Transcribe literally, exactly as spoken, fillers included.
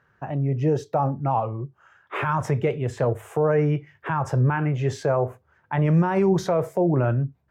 and you just don't know how to get yourself free, how to manage yourself. And you may also have fallen